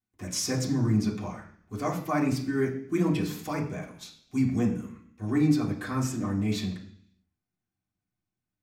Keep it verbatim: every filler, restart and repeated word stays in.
that sets Marines apart. With our fighting spirit, we don't just fight battles, we win them. Marines are the constant our nation